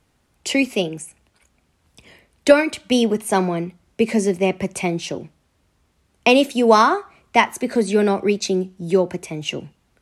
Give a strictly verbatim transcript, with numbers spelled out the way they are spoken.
Two things. Don't be with someone because of their potential. And if you are, that's because you're not reaching your potential.